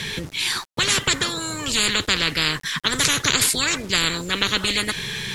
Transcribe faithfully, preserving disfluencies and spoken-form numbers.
Wala pa daw yelo talaga. Ang nakaka-afford lang na makabila ng